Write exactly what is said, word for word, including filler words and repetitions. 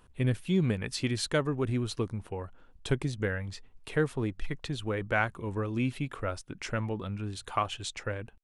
In a few minutes he discovered what he was looking for, took his bearings, carefully picked his way back over a leafy crust that trembled under his cautious tread.